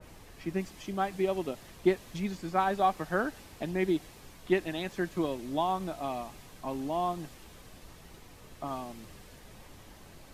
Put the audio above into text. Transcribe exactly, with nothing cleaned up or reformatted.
She thinks she might be able to get Jesus' eyes off of her and maybe get an answer to a long, uh, a long, um,